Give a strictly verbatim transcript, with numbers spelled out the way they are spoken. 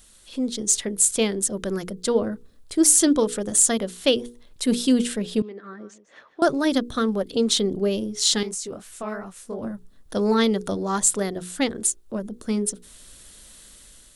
Hinges turned stands open like a door, too simple for the sight of faith, too huge for human eyes. What light upon what ancient ways shines through a far-off floor, the line of the lost land of France, or the plains of